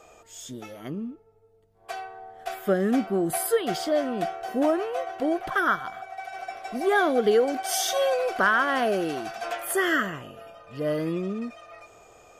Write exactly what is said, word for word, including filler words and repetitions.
闲。粉骨碎身浑不怕，要留清白在人